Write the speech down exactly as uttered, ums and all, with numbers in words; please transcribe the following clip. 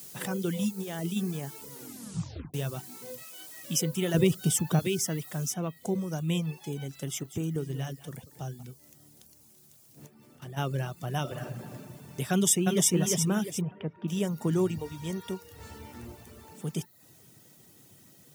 bajando línea a línea, y sentir a la vez que su cabeza descansaba cómodamente en el terciopelo del alto respaldo. Palabra a palabra, dejándose ir hacia las imágenes que adquirían color y movimiento, fue testigo